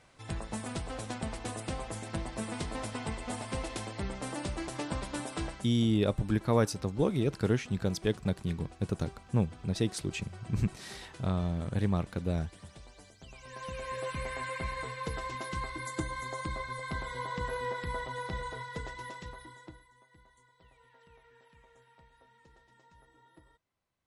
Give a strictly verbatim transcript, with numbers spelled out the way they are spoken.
И опубликовать это в блоге, это, короче, не конспект на книгу. Это так, ну, на всякий случай. Ремарка, да.